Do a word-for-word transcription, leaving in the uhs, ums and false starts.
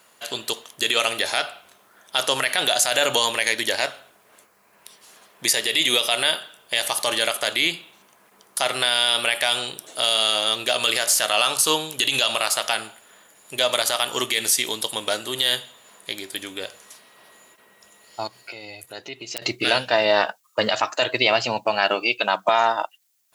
untuk jadi orang jahat, atau mereka nggak sadar bahwa mereka itu jahat. Bisa jadi juga karena ya faktor jarak tadi, karena mereka nggak e, melihat secara langsung, jadi nggak merasakan nggak merasakan urgensi untuk membantunya, kayak gitu juga. Oke, berarti bisa dibilang nah, kayak banyak faktor gitu ya Mas yang mempengaruhi kenapa